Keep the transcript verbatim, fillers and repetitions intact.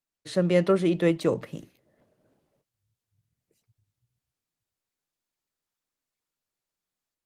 身边都是一堆酒瓶。